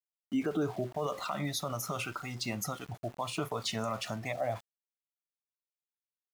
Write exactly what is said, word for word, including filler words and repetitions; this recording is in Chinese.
一个对湖泊的碳运算的测试可以检测这个湖泊是否起到了沉淀二氧